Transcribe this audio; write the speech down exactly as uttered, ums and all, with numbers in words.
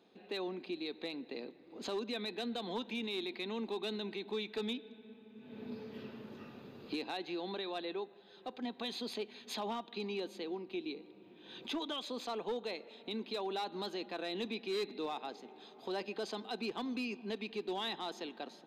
उनके लिए फेंकते हैं। सऊदिया में गंदम होती नहीं, लेकिन उनको गंदम की कोई कमी। ये हाजी उम्रे वाले लोग अपने पैसों से सवाब की नीयत से उनके लिए चौदह सौ साल हो गए, इनकी औलाद मजे कर रहे हैं। नबी की एक दुआ हासिल, खुदा की कसम अभी हम भी नबी की दुआएं हासिल कर सकते।